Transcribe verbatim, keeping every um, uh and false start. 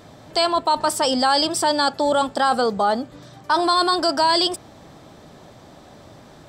Tema papasailalim sa naturang travel ban ang mga manggagaling